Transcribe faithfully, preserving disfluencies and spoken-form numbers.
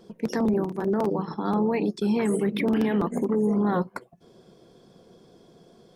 Peter Muyovano wahawe igihembo cy'umunyamakuru w'umwaka